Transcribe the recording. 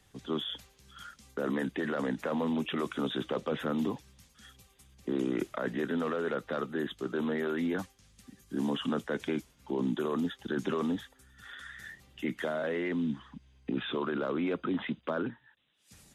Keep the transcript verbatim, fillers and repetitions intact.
Nosotros realmente lamentamos mucho lo que nos está pasando. Eh, ayer en horas de la tarde, después del mediodía, tuvimos un ataque con drones, tres drones, que cae eh, sobre la vía principal